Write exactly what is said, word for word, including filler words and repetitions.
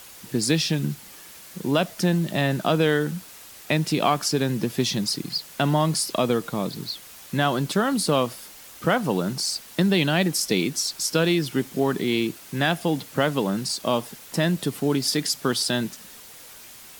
position, leptin and other antioxidant deficiencies, amongst other causes. Now, in terms of prevalence, in the United States, studies report a NAFLD prevalence of ten to forty-six percent